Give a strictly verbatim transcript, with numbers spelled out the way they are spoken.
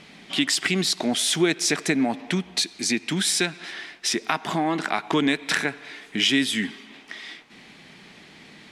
qui exprime ce qu'on souhaite certainement toutes et tous, c'est apprendre à connaître Jésus.